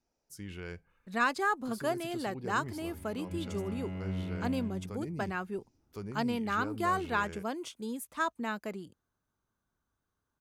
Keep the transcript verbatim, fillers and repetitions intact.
રાજા ભગને લદ્દાખને ફરીથી જોડ્યું અને મજબૂત બનાવ્યું અને નામગ્યાલ રાજવંશની સ્થાપના કરી.